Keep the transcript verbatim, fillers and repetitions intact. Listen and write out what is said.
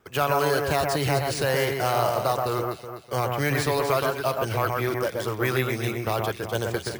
John O'Leary Tatsy had to say uh, about the uh, community solar project up in Heartview. That was a really unique project that benefits the